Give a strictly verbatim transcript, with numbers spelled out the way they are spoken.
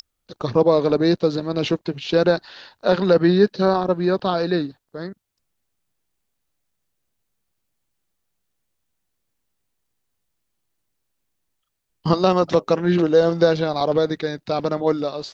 الكهرباء اغلبيتها زي ما انا شفت في الشارع، اغلبيتها عربيات عائليه، فاهم. والله ما تفكرنيش بالايام دي، عشان العربيه دي كانت تعبانه مولة اصلا.